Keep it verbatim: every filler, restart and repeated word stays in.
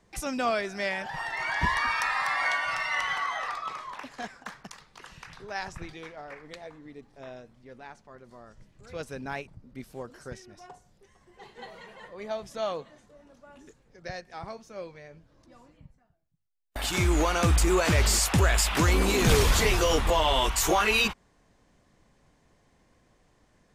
some noise, man. Lastly, dude, all right, we're going to have you read it, uh, your last part of our, it was the night before Christmas. We hope so. That I hope so, man. Q one oh two and Express bring you Jingle Ball twenty